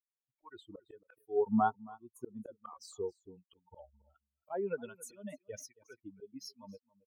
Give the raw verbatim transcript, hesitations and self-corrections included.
oppure sulla piattaforma produzioni dal basso punto com. Fai una donazione e assicurati un bellissimo mercato.